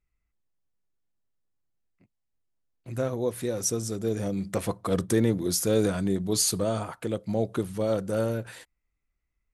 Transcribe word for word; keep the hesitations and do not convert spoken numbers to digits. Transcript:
ده هو فيها اساتذه ده يعني، انت فكرتني باستاذ يعني. بص بقى هحكي لك موقف بقى ده.